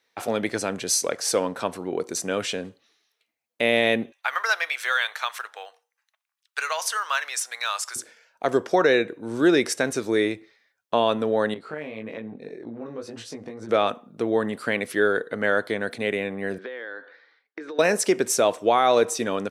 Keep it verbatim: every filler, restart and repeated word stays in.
only because I'm just like so uncomfortable with this notion. And I remember that made me very uncomfortable, but it also reminded me of something else, because I've reported really extensively on the war in Ukraine. And one of the most interesting things about the war in Ukraine, if you're American or Canadian and you're there, is the landscape itself, while it's, you know, in the